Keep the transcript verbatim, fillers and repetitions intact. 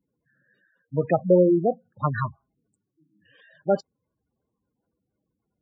một cặp đôi rất hoàn hảo. Và